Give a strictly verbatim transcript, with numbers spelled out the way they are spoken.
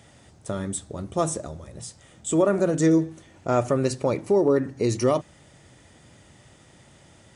times one plus L minus. So what I'm going to do uh, from this point forward is drop